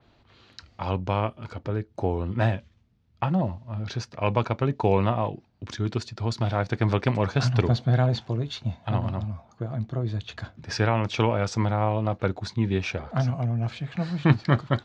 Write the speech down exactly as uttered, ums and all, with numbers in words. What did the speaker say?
alba kapely Kolna, ne, ano, křest alba kapely Kolna a u příležitosti toho jsme hráli v takém velkém orchestru. Ano, jsme hráli společně. Ano, ano. ano taková improvizačka. Ty jsi hrál na čelo a já jsem hrál na perkusní věšák. Ano, ano, na všechno možný.